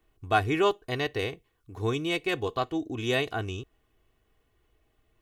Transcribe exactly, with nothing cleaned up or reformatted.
বাহিৰত এনেতে ঘৈণীয়েকে বঁটাটো উলিয়াই আনি